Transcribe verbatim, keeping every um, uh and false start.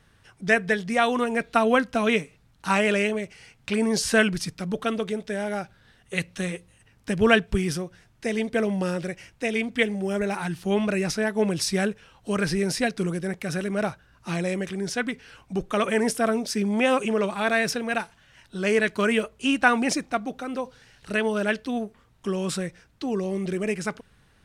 desde el día uno en esta vuelta. Oye, A L M Cleaning Service, si estás buscando quien te haga, este, te pula el piso, te limpia los matres, te limpia el mueble, la alfombra, ya sea comercial o residencial, tú lo que tienes que hacer es, mira, A L M Cleaning Service, búscalo en Instagram sin miedo y me lo vas a agradecer, mira, leer el corillo. Y también si estás buscando remodelar tu closet, tu laundry, mira, que esas